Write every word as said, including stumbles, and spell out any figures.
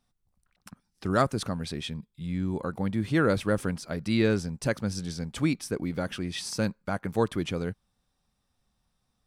throughout this conversation, you are going to hear us reference ideas and text messages and tweets that we've actually sent back and forth to each other.